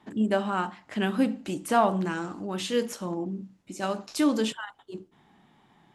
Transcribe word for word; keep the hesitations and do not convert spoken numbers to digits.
译的话，可能会比较难。我是从比较旧的创意